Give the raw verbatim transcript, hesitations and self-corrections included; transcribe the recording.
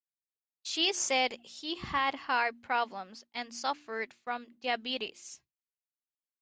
She said he had heart problems and suffered from diabetes.